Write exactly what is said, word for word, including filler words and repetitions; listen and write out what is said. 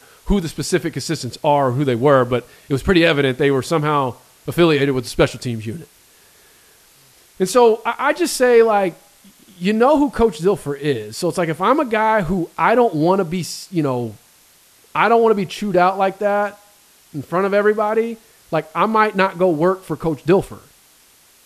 who the specific assistants are or who they were, but it was pretty evident they were somehow affiliated with the special teams unit. And so I, I just say, like, you know who Coach Zilfer is. So it's like, if I'm a guy who I don't want to be, you know, I don't want to be chewed out like that in front of everybody, like, I might not go work for Coach Dilfer.